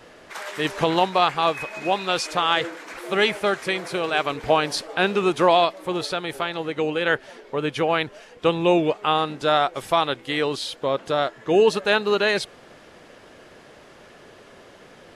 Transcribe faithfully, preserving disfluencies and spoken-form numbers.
Leave Columba have won this tie three thirteen to eleven points. Into the draw for the semi-final they go later, where they join Dunloe and uh, Fanad Gales. But uh, goals at the end of the day is